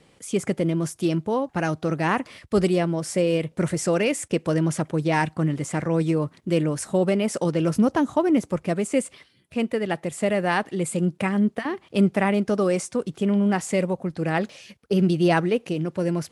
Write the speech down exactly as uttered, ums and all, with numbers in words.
Si es que tenemos tiempo para otorgar, podríamos ser profesores que podemos apoyar con el desarrollo de los jóvenes o de los no tan jóvenes, porque a veces gente de la tercera edad les encanta entrar en todo esto y tienen un acervo cultural envidiable que no podemos